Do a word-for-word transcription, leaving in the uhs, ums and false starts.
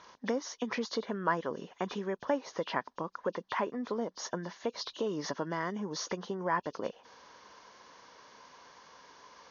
This interested him mightily, and he replaced the checkbook with the tightened lips and the fixed gaze of a man who was thinking rapidly.